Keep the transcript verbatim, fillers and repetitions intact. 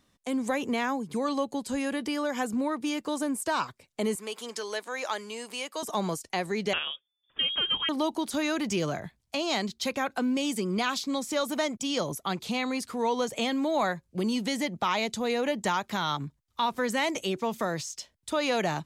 And right now, your local Toyota dealer has more vehicles in stock and is making delivery on new vehicles almost every day. Your local Toyota dealer. And check out amazing national sales event deals on Camrys, Corollas, and more when you visit buy a toyota dot com. Offers end April first. Toyota,